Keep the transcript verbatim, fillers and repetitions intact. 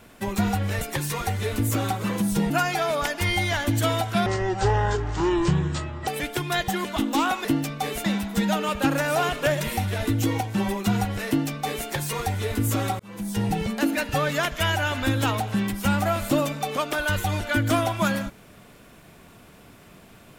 Que soy bien sabroso. Traigo vainilla en chocolate. Si tú me chupas, mami, que sí, cuidado no te arrebate. Vainilla y chocolate, es que soy bien sabroso. Es que estoy acaramelado, sabroso, como el azúcar, como el...